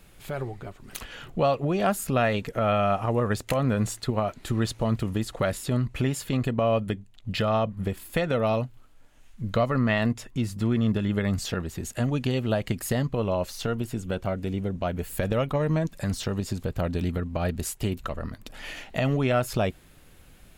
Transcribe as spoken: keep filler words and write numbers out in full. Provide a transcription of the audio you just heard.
federal government? Well, we asked like uh, our respondents to uh, to respond to this question. Please think about the job the federal government is doing in delivering services. And we gave like example of services that are delivered by the federal government and services that are delivered by the state government. And we asked like